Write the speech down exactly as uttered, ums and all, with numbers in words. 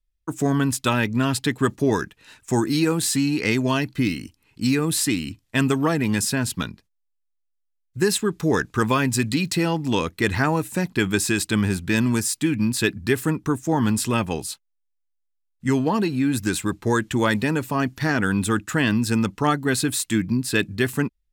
Performance Diagnostic Report for E O C A Y P, E O C, and the Writing Assessment. This report provides a detailed look at how effective a system has been with students at different performance levels. You'll want to use this report to identify patterns or trends in the progress of students at different